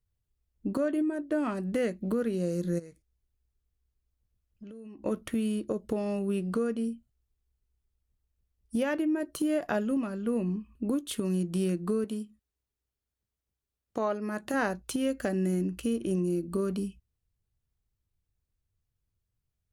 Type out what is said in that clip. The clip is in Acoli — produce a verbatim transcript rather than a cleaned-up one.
Godi madongo adek gurye i rek lum otwi opong wi godi yadi ma tye alum alum gucung i dye godi pol matar tye ka nen ki i nge godi.